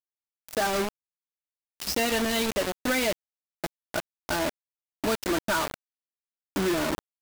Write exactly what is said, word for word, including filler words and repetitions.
So she said, and then you get a thread, uh, whatchamacallit, you know,